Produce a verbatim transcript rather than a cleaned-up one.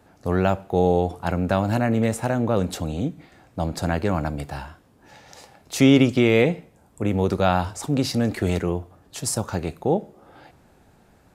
놀랍고 아름다운 하나님의 사랑과 은총이 넘쳐나길 원합니다. 주일이기에 우리 모두가 섬기시는 교회로 출석하겠고